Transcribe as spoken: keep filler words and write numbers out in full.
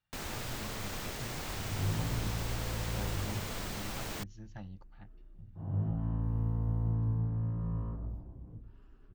粉丝在一块。